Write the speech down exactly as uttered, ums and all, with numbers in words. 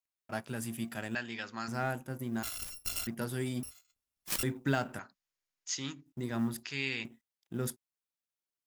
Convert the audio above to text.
para clasificar en las ligas más altas ni nada. Ahorita soy, soy plata, ¿sí? Digamos que los